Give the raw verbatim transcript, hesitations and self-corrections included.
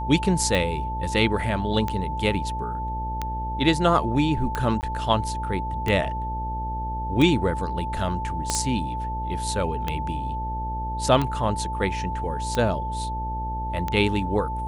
We can say, as Abraham Lincoln at Gettysburg, "It is not we who come to consecrate the dead. We reverently come to receive, if so it may be, some consecration to ourselves and daily work